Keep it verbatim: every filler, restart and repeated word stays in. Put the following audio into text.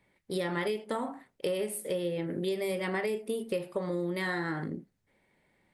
Y amaretto es, eh, viene del amaretti, que es como una,